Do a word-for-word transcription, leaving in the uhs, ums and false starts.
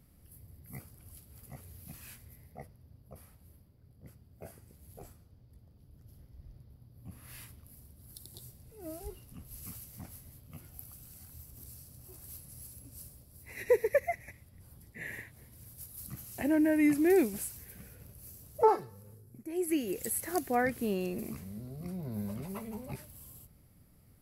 I don't know these moves. Daisy, stop barking.